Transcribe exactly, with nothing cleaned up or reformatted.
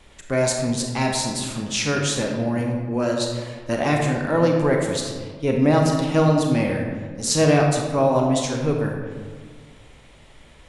Bascom's absence from church that morning was that after an early breakfast he had mounted Helen's mare and set out to call on Mister Hooker.